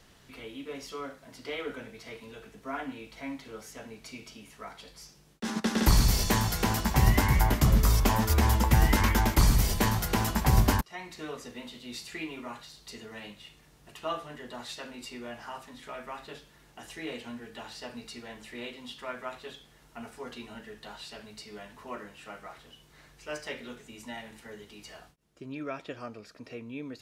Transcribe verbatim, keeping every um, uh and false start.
U K eBay store, and today we're going to be taking a look at the brand new Teng Tools seventy-two teeth ratchets. Teng Tools have introduced three new ratchets to the range: a twelve hundred seventy-two N half inch drive ratchet, a thirty-eight hundred seventy-two N three eighths inch drive ratchet, and a fourteen hundred seventy-two N quarter inch drive ratchet. So let's take a look at these now in further detail. The new ratchet handles contain numerous